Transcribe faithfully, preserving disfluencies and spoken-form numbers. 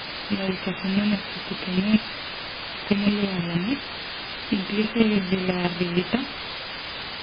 la educación de nuestros pequeños, ¿cómo lo hablamos? Incluso desde la arribita,